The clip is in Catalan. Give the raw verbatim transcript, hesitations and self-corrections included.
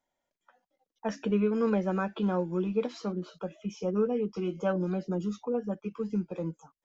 Escriviu només a màquina o bolígraf sobre superfície dura i utilitzeu només majúscules de tipus d'impremta.